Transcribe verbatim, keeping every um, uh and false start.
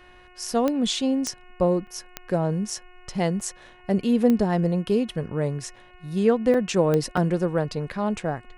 Sewing machines, boats, guns, tents, and even diamond engagement rings yield their joys under the renting contract.